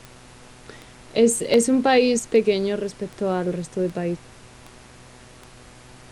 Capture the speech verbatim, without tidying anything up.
Es, es un país pequeño respecto al resto de países.